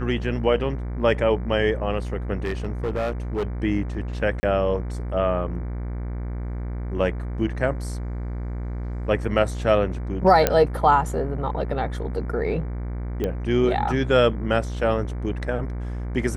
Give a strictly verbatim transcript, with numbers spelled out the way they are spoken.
region, why don't, like, I, my honest recommendation for that would be to check out, um, like, boot camps. Like the Mass Challenge boot Right, camp. Like classes and not like an actual degree. Yeah, do yeah. do the Mass Challenge boot camp, because